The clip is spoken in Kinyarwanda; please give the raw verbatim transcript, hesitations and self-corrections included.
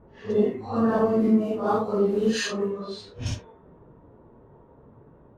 kuko nabo nyine bakora ibishoboye.